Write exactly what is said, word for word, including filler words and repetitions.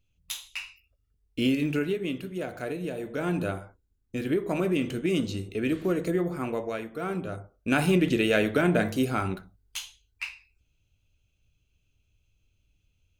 Irindiro ry'ebintu bya kare rya Uganda niribikwamu ebintu bingi ebirikworeka eby'obuhangwa bwa Uganda n'ahindugire ya Uganda nk'ihanga.